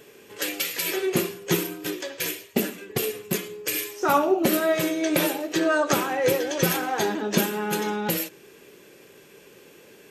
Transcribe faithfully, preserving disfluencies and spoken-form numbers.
sáu mươi chưa phải